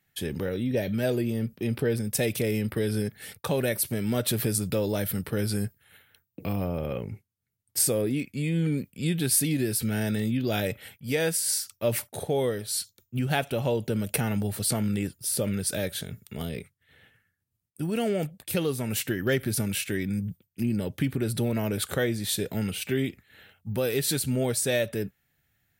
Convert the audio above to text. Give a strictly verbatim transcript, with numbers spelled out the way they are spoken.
shit, bro. You got Melly in, in prison, Tay K in prison. Kodak spent much of his adult life in prison. Um, so you you you just see this, man, and you like, yes, of course, you have to hold them accountable for some of these some of this action. Like, we don't want killers on the street, rapists on the street, and you know, people that's doing all this crazy shit on the street. But it's just more sad that